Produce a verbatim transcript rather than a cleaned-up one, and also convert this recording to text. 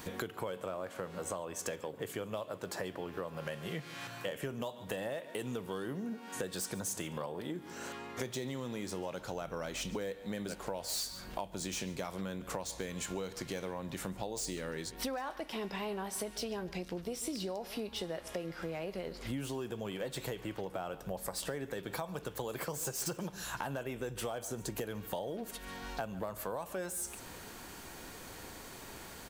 A good quote that I like from Azali Stegel: if you're not at the table, you're on the menu. Yeah, if you're not there in the room, they're just going to steamroll you. There genuinely is a lot of collaboration where members across opposition, government, crossbench work together on different policy areas. Throughout the campaign, I said to young people, this is your future that's being created. Usually the more you educate people about it, the more frustrated they become with the political system, and that either drives them to get involved and run for office,